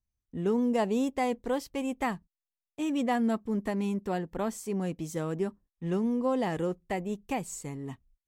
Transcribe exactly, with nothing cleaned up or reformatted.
Lunga vita e prosperità! E vi danno appuntamento al prossimo episodio lungo la rotta di Kessel.